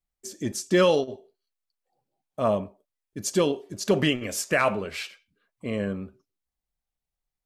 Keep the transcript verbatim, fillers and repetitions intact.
it's, it's still, um, it's still, it's still being established. And